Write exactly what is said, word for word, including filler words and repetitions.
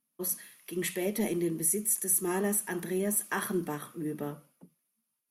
ging später in den Besitz des Malers Andreas Achenbach über.